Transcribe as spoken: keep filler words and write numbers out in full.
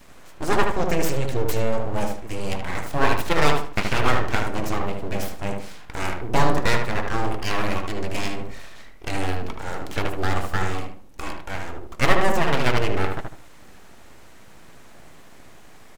There's a couple of things that you can do with the uh, Ford Fury, the hammer on top of the zone. You can basically uh, build up your own area in the game and um, kind of modify it. Um, I don't know if I really have any more